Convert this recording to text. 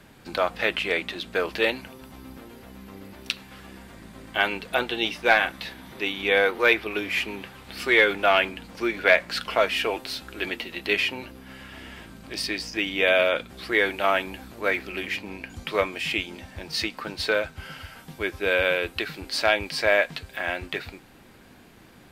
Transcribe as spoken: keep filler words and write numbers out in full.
and arpeggiators built in, and underneath that the uh, Waveolution three oh nine Groovex Klaus Schulze limited edition. This is the uh, three oh nine Waveolution drum machine and sequencer with a different sound set and different